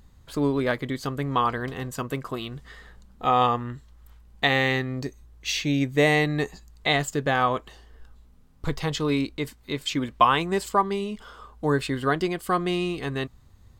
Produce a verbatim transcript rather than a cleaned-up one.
absolutely I could do something modern and something clean. Um, and she then asked about potentially if, if she was buying this from me or if she was renting it from me. And then